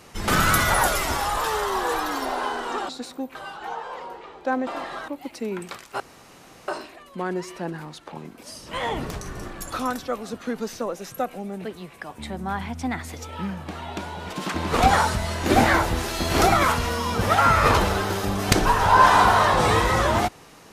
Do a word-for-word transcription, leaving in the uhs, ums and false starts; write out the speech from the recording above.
The scoop. Damaged property. Minus ten house points. Can't struggle to prove herself as a stunt woman. But you've got to admire her tenacity. Mm.